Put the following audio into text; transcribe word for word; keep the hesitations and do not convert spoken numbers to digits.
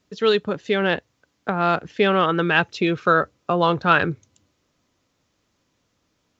it's really put Fiona uh, Fiona on the map too for a long time.